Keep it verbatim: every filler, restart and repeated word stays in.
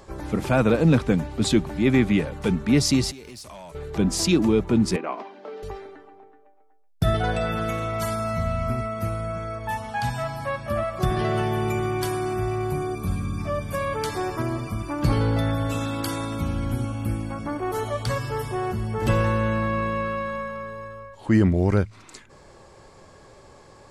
Vir verdere inligting besoek w w w punt b c c s a punt co punt z a. Goeiemôre.